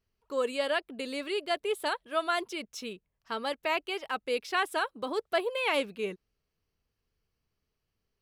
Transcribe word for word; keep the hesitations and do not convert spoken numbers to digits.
कोरियरक delivery गतिसँ रोमांचित छी। हमर पैकेज अपेक्षासँ बहुत पहिने आबि गेल!